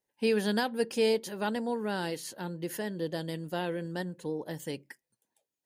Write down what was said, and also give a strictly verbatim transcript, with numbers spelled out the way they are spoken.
He was an advocate of animal rights and defended an environmental ethic.